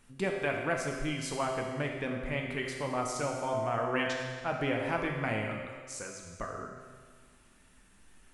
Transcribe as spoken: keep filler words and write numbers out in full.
Get that recipe so I could make them pancakes for myself on my ranch. I'd be a happy man, says Bird.